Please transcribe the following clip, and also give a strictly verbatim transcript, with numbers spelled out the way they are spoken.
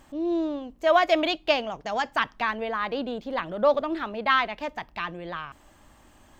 อืมเจ๊ว่าเจ๊ไม่ได้เก่งหรอกแต่ว่าจัดการเวลาได้ดีที่หลังโดโด้ก็ต้องทำให้ได้นะแค่จัดการเวลา